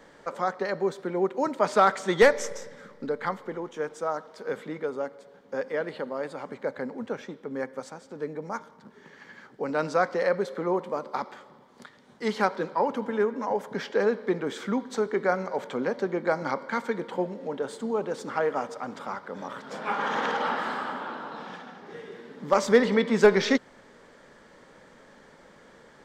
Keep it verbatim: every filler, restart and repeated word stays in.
Da fragt der Airbus-Pilot, und was sagst du jetzt? Und der Kampfpilotjet sagt, äh, Flieger sagt, äh, ehrlicherweise habe ich gar keinen Unterschied bemerkt, was hast du denn gemacht? Und dann sagt der Airbus-Pilot, wart ab. Ich habe den Autopiloten aufgestellt, bin durchs Flugzeug gegangen, auf Toilette gegangen, habe Kaffee getrunken und der Stewardessen Heiratsantrag gemacht. Was will ich mit dieser Geschichte?